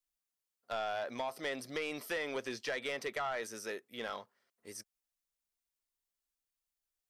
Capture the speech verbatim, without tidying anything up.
Uh, Mothman's main thing with his gigantic eyes is that, you know, his